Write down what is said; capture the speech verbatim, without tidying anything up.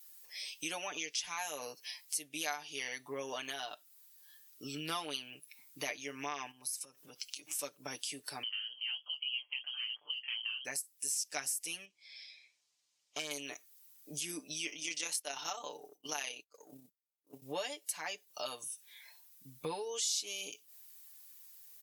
You don't want your child to be out here growing up knowing that your mom was fucked with fucked by cucumbers. That's disgusting. And you you you're just a hoe. Like, what type of bullshit